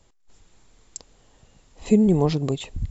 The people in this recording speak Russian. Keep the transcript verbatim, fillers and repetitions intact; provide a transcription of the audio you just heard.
фильм не может быть